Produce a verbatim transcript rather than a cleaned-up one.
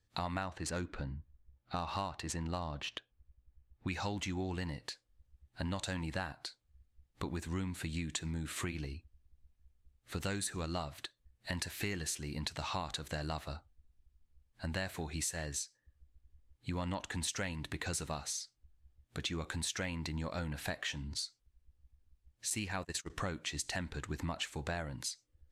Our mouth is open, our heart is enlarged. We hold you all in it, and not only that, but with room for you to move freely. For those who are loved enter fearlessly into the heart of their lover. And therefore he says, you are not constrained because of us, but you are constrained in your own affections. See how this reproach is tempered with much forbearance,